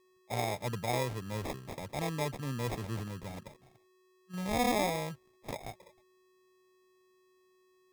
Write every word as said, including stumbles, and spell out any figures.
uh, are the bars and nurses. Like, I don't know too many nurses using their job. No.